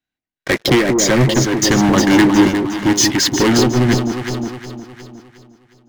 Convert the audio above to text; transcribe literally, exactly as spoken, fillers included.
Такие оттенки затем могли бы быть использованы